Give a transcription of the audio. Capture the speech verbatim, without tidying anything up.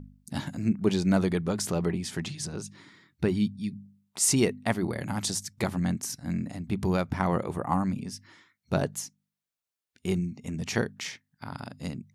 which is another good book, Celebrities for Jesus. But you, you see it everywhere, not just governments and, and people who have power over armies, but in in the church, uh, in